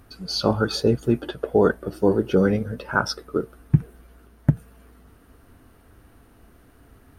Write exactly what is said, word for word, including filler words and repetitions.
saw her safely to port before rejoining her task group.